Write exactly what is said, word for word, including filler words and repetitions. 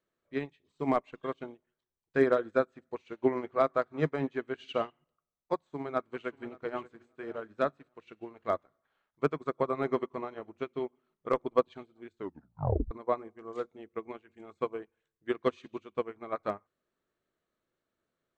pięć suma przekroczeń tej realizacji w poszczególnych latach nie będzie wyższa od sumy nadwyżek wynikających z tej realizacji w poszczególnych latach. Według zakładanego wykonania budżetu roku dwa tysiące dwudziestego planowanej w wieloletniej prognozie finansowej wielkości budżetowych na lata